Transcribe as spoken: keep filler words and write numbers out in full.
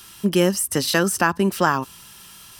Gifts to show-stopping flowers.